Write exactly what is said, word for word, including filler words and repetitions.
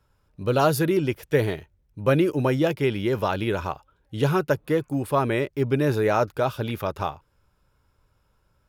بلاذری لکھتے ہیں، بنی امیہ کے لیے والی رہا، یہاں تک کہ کوفہ میں ابنِ زیاد کا خلیفہ تھا۔